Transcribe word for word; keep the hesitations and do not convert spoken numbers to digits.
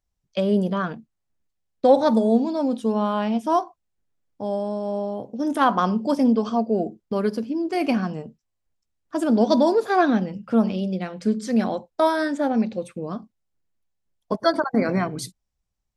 애인이랑 너가 너무너무 좋아해서 어, 혼자 마음고생도 하고 너를 좀 힘들게 하는 하지만 너가 너무 사랑하는 그런 애인이랑 둘 중에 어떤 사람이 더 좋아? 어떤 사람을 연애하고 싶어?